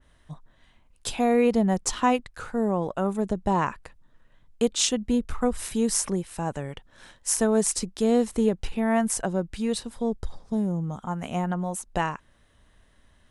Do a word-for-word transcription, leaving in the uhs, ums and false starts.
carried in a tight curl over the back. It should be profusely feathered, so as to give the appearance of a beautiful plume on the animal's back.